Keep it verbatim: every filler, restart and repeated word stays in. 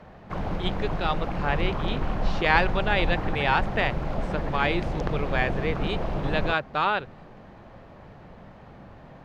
इक कम्म-थाह्‌रै गी शैल बनाई रक्खने आस्तै सफाई सुपरवाइज़रै दी लगातार